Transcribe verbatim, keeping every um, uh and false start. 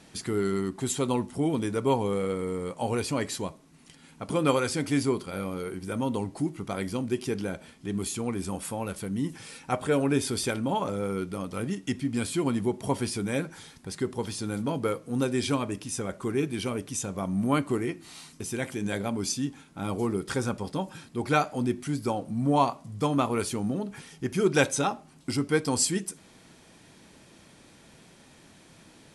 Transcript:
Parce que que ce soit dans le pro, on est d'abord euh, en relation avec soi. Après, on est en relation avec les autres. Alors, évidemment, dans le couple, par exemple, dès qu'il y a de la, l'émotion, les enfants, la famille. Après, on l'est socialement euh, dans, dans la vie. Et puis, bien sûr, au niveau professionnel, parce que professionnellement, ben, on a des gens avec qui ça va coller, des gens avec qui ça va moins coller. Et c'est là que l'énéagramme aussi a un rôle très important. Donc là, on est plus dans moi, dans ma relation au monde. Et puis, au-delà de ça, je peux être ensuite